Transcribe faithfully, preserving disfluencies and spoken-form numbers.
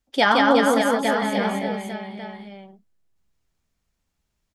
क्या हो सकता है?